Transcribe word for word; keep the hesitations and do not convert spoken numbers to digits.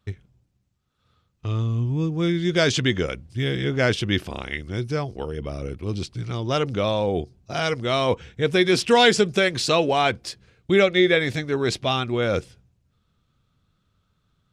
Uh, well, you guys should be good. You, you guys should be fine. Don't worry about it. We'll just, you know, let them go. Let them go. If they destroy some things, so what? We don't need anything to respond with.